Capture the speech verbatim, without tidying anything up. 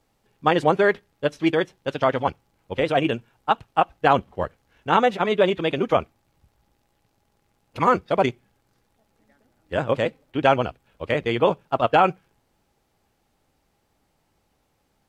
Minus one-third, that's three-thirds, that's a charge of one. Okay, so I need an up, up, down quark. Now, how many, how many do I need to make a neutron? Come on, somebody. Yeah, okay, two down, one up. Okay, there you go, up, up, down.